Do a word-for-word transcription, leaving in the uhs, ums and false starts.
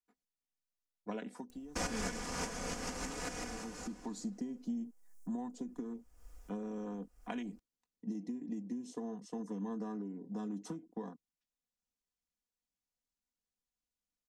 Voilà, il faut qu'il y ait cette réciprocité qui montre que, euh, allez, les deux, les deux sont, sont vraiment dans le, dans le truc, quoi.